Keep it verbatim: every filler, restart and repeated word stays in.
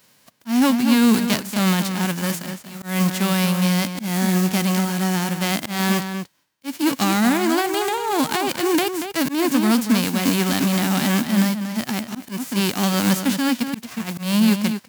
I hope you get so much out of this as you are enjoying it and getting a lot out of it. And if you are, let me know. I, it, makes, it means the world to me when you let me know. And, and I, I often see all of them, especially like if you tag me, you could